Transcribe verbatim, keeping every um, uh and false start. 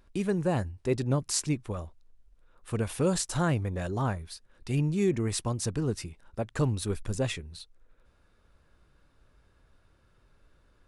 Even then, they did not sleep well. For the first time in their lives, they knew the responsibility that comes with possessions.